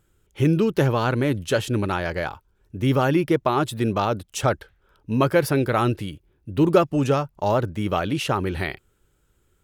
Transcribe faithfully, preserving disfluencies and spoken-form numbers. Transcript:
ہندو تہوار میں جشن منایا گیا۔ دیوالی کے پانچ دن بعد چھٹ، مکر سنکرانتی، درگا پوجا اور دیوالی شامل ہیں۔